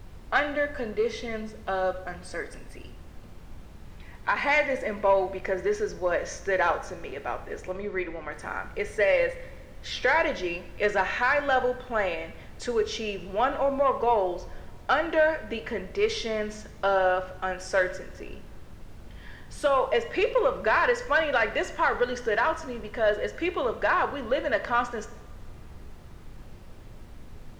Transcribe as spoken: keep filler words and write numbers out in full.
under conditions of uncertainty. I had this in bold because this is what stood out to me about this. Let me read it one more time. It says, strategy is a high-level plan to achieve one or more goals under the conditions of uncertainty. So as people of God, it's funny, like this part really stood out to me because as people of God, we live in a constant